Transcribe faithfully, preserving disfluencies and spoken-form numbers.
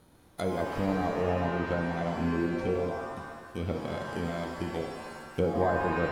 I got corn out all on everything. I don't need to, uh, you know, people, the wife was